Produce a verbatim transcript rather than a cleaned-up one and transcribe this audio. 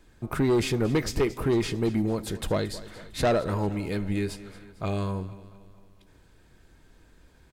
creation or mixtape creation maybe once or twice. Shout out to homie Envious. Um,